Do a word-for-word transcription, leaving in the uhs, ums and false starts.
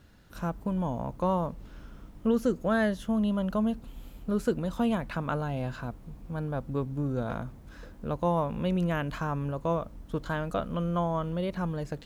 ครับคุณหมอก็รู้สึกว่าช่วงนี้มันก็ไม่รู้สึกไม่ค่อยอยากทำอะไรอะครับมันแบบเบื่อๆแล้วก็ไม่มีงานทำแล้วก็สุดท้ายมันก็นอนๆไม่ได้ทำอะไรสัก